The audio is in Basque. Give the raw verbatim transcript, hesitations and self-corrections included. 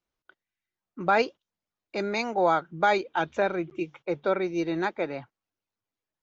Bai hemengoak bai atzerritik etorri direnak ere.